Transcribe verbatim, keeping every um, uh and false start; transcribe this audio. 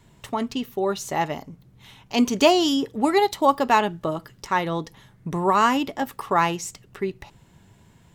twenty-four seven. And today we're going to talk about a book titled Bride of Christ Prepare.